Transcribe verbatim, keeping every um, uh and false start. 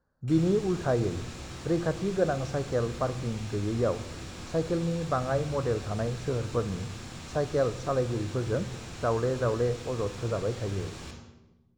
बिनि उल्थायै, रैखाथि गोनां साइकेल पार्किं गैयैयाव साइकेलनि बाङाइ मडेल थानाय सोहोरफोरनि साइकेल सालायगिरिफोरजों जावले-जावले अजद होजाबाय थायो।